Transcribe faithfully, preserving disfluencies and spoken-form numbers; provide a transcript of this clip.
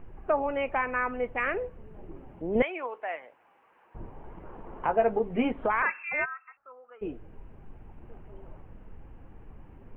तो होने का नाम निशान नहीं होता है। अगर बुद्धि स्वास्थ्य हो गई